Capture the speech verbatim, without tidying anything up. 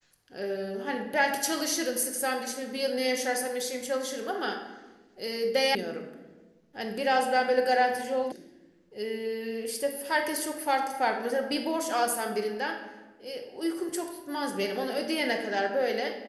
Ee, hani belki çalışırım, sıksam dişimi bir yıl ne yaşarsam yaşayayım çalışırım ama e, değmiyorum. Hani biraz ben böyle garantici oldum. Ee, işte herkes çok farklı farklı. Mesela bir borç alsam birinden e, uykum çok tutmaz benim. Onu ödeyene kadar böyle